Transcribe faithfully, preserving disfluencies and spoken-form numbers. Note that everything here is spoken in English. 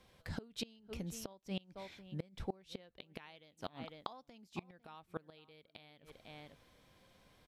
coaching, coaching consulting, consulting, mentorship, and guidance on all things junior golf related, and and